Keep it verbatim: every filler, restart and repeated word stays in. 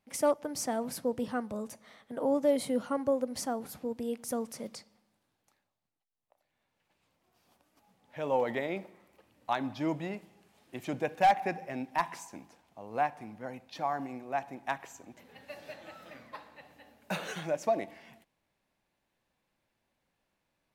exalt themselves will be humbled, and all those who humble themselves will be exalted. Hello again, I'm Juby. If you detected an accent, a Latin, very charming Latin accent, that's funny.